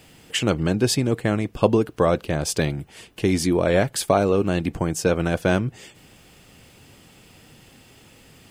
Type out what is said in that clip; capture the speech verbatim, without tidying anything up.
of Mendocino County Public Broadcasting, K Z Y X, Philo ninety point seven F M,